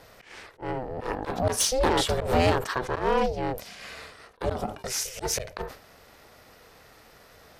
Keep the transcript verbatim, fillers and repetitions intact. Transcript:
Euh, aussi, je trouvais un travail. Euh, alors, c'est